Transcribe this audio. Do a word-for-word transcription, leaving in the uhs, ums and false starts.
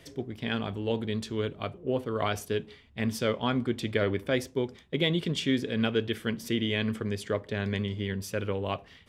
Facebook account, I've logged into it, I've authorized it, and so I'm good to go with Facebook. Again, you can choose another different C D N from this drop-down menu here and set it all up.